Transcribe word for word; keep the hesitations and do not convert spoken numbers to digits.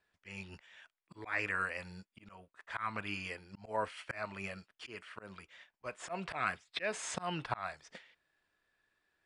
being lighter and, you know, comedy and more family and kid friendly. But sometimes, just sometimes,